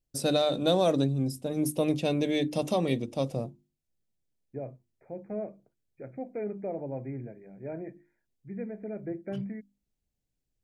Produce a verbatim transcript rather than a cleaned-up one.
Mesela ne vardı Hindistan? Hindistan'ın kendi bir Tata mıydı? Tata. Ya Tata ya çok dayanıklı arabalar değiller ya. Yani bir de mesela beklenti